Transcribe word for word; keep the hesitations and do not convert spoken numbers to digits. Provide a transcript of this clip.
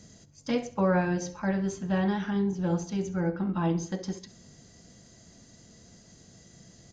Statesboro is part of the Savannah-Hinesville-Statesboro Combined Statistical Area.